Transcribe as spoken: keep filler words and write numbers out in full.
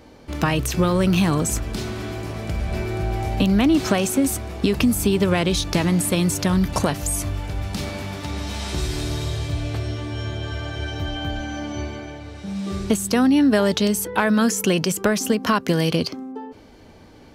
by its rolling hills. In many places, you can see the reddish Devon sandstone cliffs. Estonian villages are mostly dispersely populated.